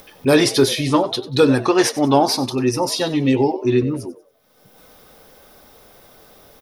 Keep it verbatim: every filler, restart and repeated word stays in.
La liste suivante donne la correspondance entre les anciens numéros et les nouveaux.